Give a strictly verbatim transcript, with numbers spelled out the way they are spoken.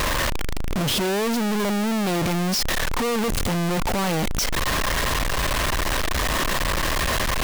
The heroes and the Lemnian maidens who were with them were quiet.